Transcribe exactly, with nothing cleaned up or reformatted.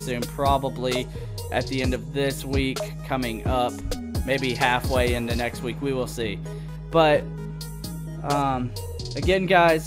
soon, probably at the end of this week, coming up, maybe halfway into next week. We will see. But um, again, guys,